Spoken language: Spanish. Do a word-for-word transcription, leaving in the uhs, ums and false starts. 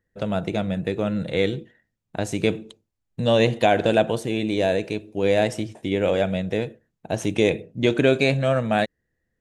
automáticamente con él, así que no descarto la posibilidad de que pueda existir, obviamente. Así que yo creo que es normal